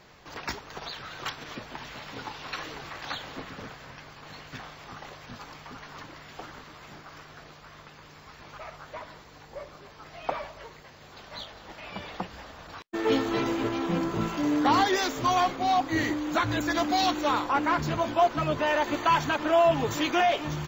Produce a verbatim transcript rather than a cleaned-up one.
Zakaj se ne boca? A kak se bo bocalo, da je raketaš na krovu? Si gled!